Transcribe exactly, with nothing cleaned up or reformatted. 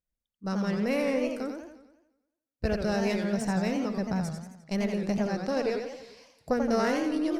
Vamos al médico, pero todavía no lo sabemos qué pasa. En el interrogatorio, cuando hay niños